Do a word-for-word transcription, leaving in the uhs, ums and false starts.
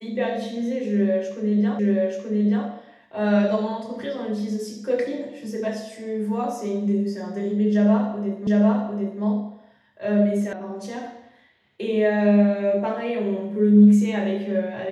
Hyper utilisé, je je connais bien je je connais bien. Heu, dans mon entreprise, on utilise aussi Kotlin. Je sais pas si tu vois? C'est une dé c'est un dérivé de Java, honnêtement Java, honnêtement, heu, mais c'est à part entière et heu, pareil, on peut le mixer avec, heu, avec